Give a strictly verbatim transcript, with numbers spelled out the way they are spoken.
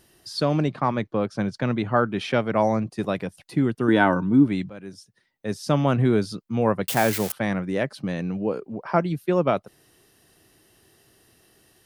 so many comic books, and it's going to be hard to shove it all into like a two or three hour movie. But as as someone who is more of a casual fan of the X-Men, what how do you feel about them?